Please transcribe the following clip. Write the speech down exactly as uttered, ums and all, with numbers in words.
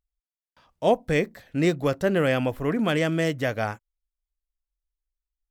OPEC nĩ ngwatanĩro ya mabũrũri marĩa menjaga